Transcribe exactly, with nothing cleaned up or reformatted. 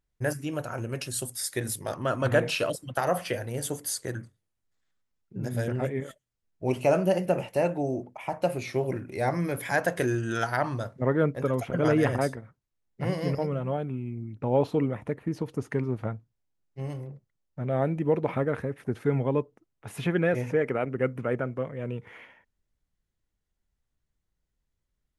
الناس دي ما اتعلمتش السوفت سكيلز، ما ما ما ده حقيقة. جاتش اصلا، ما تعرفش يعني ايه سوفت سكيلز. انت دي فاهمني؟ حقيقة. والكلام ده انت محتاجه حتى في الشغل يا عم، في حياتك العامة. يا راجل انت انت لو بتتعامل شغال مع اي ناس. حاجة، م- اي نوع من م- انواع التواصل محتاج فيه سوفت سكيلز فعلا. م- م- انا عندي برضو حاجة خايف تتفهم غلط، بس شايف ان هي اساسية ايه. يا جدعان بجد، بعيدا بقى يعني.